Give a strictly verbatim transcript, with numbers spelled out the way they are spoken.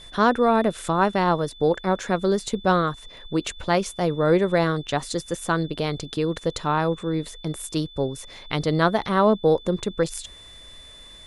Hard ride of five hours brought our travellers to Bath, which place they rode around just as the sun began to gild the tiled roofs and steeples, and another hour brought them to Bristol.